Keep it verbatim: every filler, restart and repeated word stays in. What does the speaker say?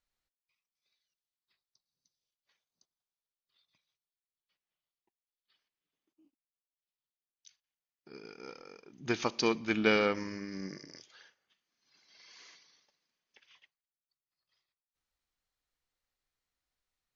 Eh, del fatto del... mm,